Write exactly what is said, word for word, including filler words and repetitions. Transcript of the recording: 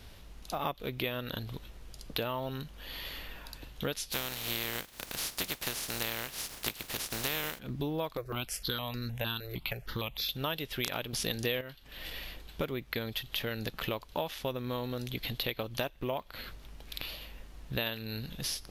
up again and down. Redstone here, a sticky piston there, sticky piston there, a block of redstone, then you can put ninety-three items in there. But we're going to turn the clock off for the moment. You can take out that block. Then